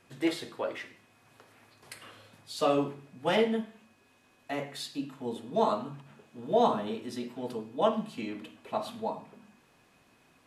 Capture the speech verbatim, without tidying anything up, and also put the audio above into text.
this equation. So when x equals one, y is equal to one cubed plus one.